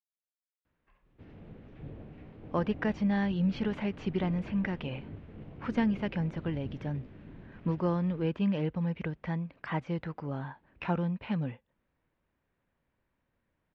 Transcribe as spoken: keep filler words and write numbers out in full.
어디까지나 임시로 살 집이라는 생각에 포장이사 견적을 내기 전 무거운 웨딩 앨범을 비롯한 가재 도구와 결혼 폐물,